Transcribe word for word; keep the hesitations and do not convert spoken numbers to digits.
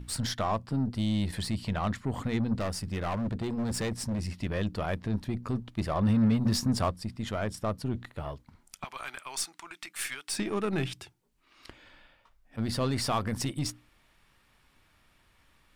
Staaten, die für sich in Anspruch nehmen, dass sie die Rahmenbedingungen setzen, wie sich die Welt weiterentwickelt. Bis anhin mindestens hat sich die Schweiz da zurückgehalten. Aber eine Außenpolitik führt sie oder nicht? Ja, wie soll ich sagen, sie ist